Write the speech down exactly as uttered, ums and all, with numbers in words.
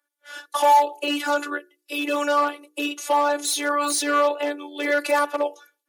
Call eight hundred, eight oh nine, eight five zero zero and Lear Capital.